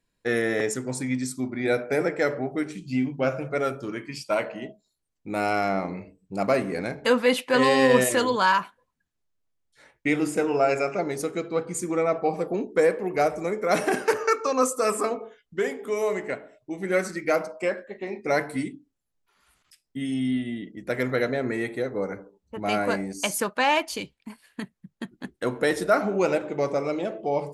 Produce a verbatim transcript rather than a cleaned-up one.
É, se eu conseguir descobrir até daqui a pouco, eu te digo qual a temperatura que está aqui na, na Bahia, né? Eu vejo pelo É, celular. pelo celular, exatamente. Só que eu tô aqui segurando a porta com o pé para o gato não entrar. Tô numa situação bem cômica. O filhote de gato quer porque quer entrar aqui e, e tá querendo pegar minha meia aqui agora. Você tem... qua- É Mas seu pet? é o pet da rua, né? Porque botaram na minha porta.